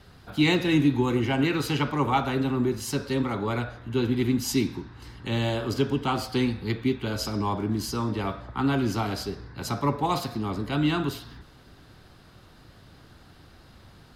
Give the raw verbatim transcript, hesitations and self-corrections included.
que entra em vigor em janeiro, ou seja aprovada ainda no mês de setembro agora de dois mil e vinte e cinco. É, os deputados têm, repito, essa nobre missão de analisar essa, essa proposta que nós encaminhamos